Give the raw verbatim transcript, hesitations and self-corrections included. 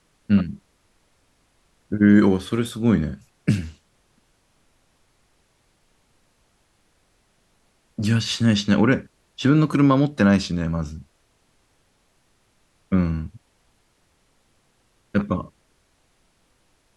うん。えー、お、それすごいね。いや、しないしない。俺、自分の車持ってないしね、まず。うん。やっぱ、